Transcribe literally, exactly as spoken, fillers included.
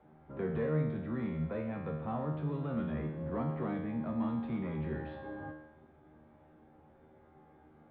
They're daring to dream they have the power to eliminate drunk driving among teenagers.